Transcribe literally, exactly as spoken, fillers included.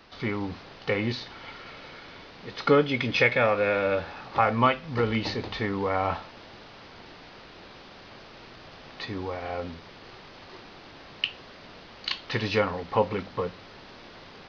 few days. It's good. You can check out. Uh, I might release it to uh, to um, to the general public, but